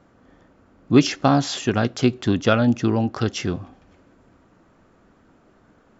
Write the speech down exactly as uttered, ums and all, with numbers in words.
Which bus should I take to Jalan Jurong Kechil?